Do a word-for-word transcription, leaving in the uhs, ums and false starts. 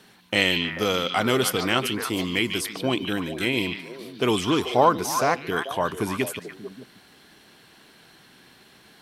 And the I noticed the announcing team made this point during the game that it was really hard to sack Derek Carr because he gets the